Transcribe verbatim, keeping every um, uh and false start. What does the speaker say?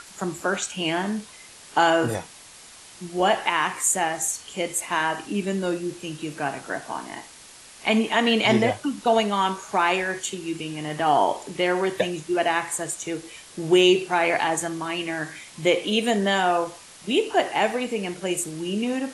from firsthand of yeah. what access kids have, even though you think you've got a grip on it. And I mean, and yeah. this was going on prior to you being an adult. There were things yeah. you had access to way prior as a minor that even though we put everything in place we knew to